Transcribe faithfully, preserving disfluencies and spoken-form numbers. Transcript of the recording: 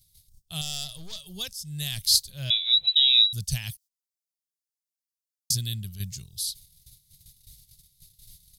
Uh, what what's next? Uh, the tax and individuals.